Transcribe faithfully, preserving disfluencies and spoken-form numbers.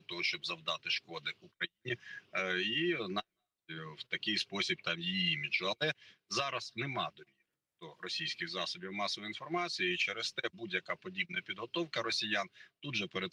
того, щоб завдати шкоди Україні і на в такий спосіб там її іміджу. Але зараз нема довіри до російських засобів масової інформації, і через те будь-яка подібна підготовка росіян тут же перетворюється